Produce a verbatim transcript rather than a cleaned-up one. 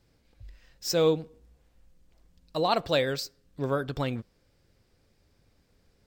So a lot of players revert to playing